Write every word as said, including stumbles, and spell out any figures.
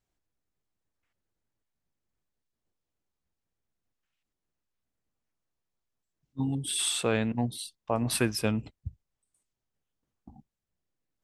Não sei, não, se- pá, não sei dizer.